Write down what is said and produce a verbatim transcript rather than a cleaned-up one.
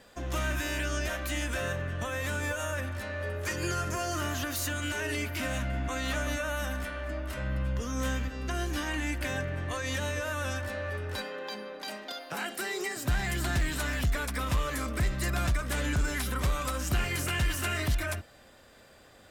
Поверил я тебе, ой-ой-ой. Видно было же все налегке, ой-ой-ой. Было видно налегке, ой-ой-ой. А ты не знаешь, знаешь, знаешь, каково любить тебя, когда любишь другого. Знаешь, знаешь, знаешь, как...